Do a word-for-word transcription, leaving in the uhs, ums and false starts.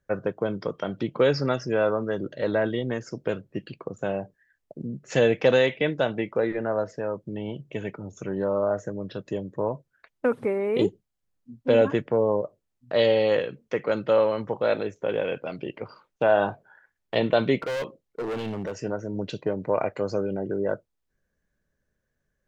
A ver, te cuento, Tampico es una ciudad donde el, el alien es súper típico, o sea, se cree que en Tampico hay una base ovni que se construyó hace mucho tiempo, Ok. y, pero Ajá. tipo, eh, te cuento un poco de la historia de Tampico. O sea, en Tampico hubo una inundación hace mucho tiempo a causa de una lluvia